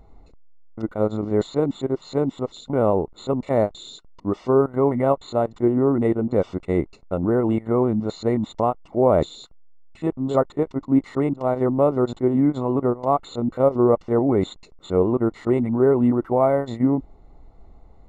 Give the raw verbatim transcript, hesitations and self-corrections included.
Because of their sensitive sense of smell, some cats prefer going outside to urinate and defecate, and rarely go in the same spot twice. Kittens are typically trained by their mothers to use a litter box and cover up their waste, so litter training rarely requires you